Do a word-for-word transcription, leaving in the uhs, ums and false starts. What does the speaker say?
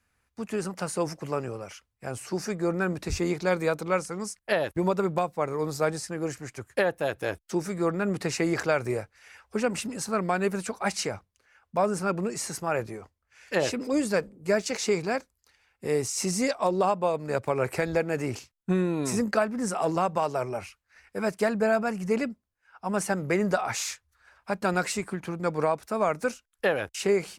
bu tür insan tasavvufu kullanıyorlar. Yani sufi görünen müteşeyyihler diye hatırlarsanız evet. Luma'da bir bab vardır. Onu sadece görüşmüştük. Evet, evet, evet. Sufi görünen müteşeyyihler diye. Hocam şimdi insanlar maneviyata çok aç ya. Bazı insanlar bunu istismar ediyor. Evet. Şimdi o yüzden gerçek şeyhler e, sizi Allah'a bağımlı yaparlar. Kendilerine değil. Hmm. Sizin kalbinizi Allah'a bağlarlar. Evet gel beraber gidelim ama sen beni de aş. Hatta Nakşi kültüründe bu rabıta vardır. Evet. Şeyh